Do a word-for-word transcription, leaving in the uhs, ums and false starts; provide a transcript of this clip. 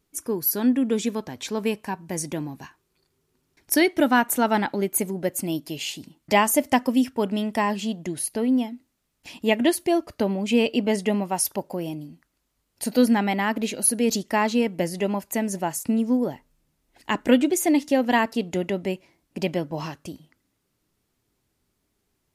sondu do života člověka bez domova. Co je pro Václava na ulici vůbec nejtěžší? Dá se v takových podmínkách žít důstojně? Jak dospěl k tomu, že je i bez domova spokojený? Co to znamená, když o sobě říká, že je bezdomovcem z vlastní vůle? A proč by se nechtěl vrátit do doby, kdy byl bohatý?